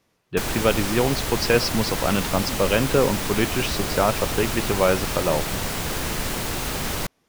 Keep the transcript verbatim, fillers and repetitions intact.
Der Privatisierungsprozess muss auf eine transparente und politisch sozial verträgliche Weise verlaufen.